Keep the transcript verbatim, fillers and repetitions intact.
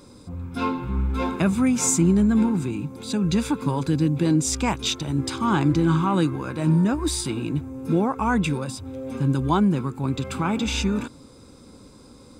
Every scene in the movie, so difficult it had been sketched and timed in Hollywood, and no scene more arduous than the one they were going to try to shoot